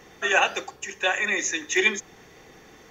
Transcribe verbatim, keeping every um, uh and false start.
ayaa hadda ku jirtaa inaysan jirin